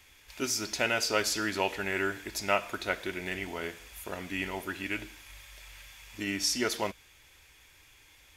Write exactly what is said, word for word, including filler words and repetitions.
This is a ten S I series alternator. It's not protected in any way from being overheated. The C S one